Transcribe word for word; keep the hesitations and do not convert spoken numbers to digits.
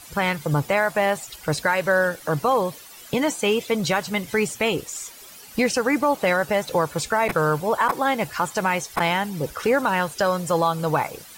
plan from a therapist, prescriber, or both in a safe and judgment-free space. Your Cerebral therapist or prescriber will outline a customized plan with clear milestones along the way,